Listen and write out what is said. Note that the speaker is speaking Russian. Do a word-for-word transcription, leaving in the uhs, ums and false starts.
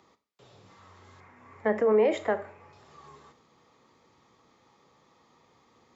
А ты умеешь так?